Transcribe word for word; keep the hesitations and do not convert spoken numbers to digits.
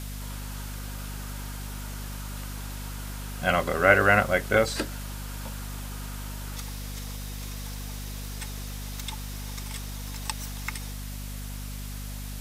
And I'll go right around it like this.